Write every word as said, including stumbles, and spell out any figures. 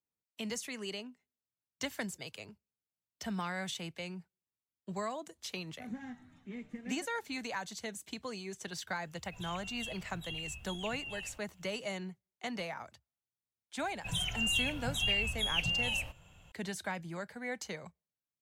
Industry leading, difference making, tomorrow shaping, world changing. These are a few of the adjectives people use to describe the technologies and companies Deloitte works with day in and day out. Join us, and soon those very same adjectives could describe your career too.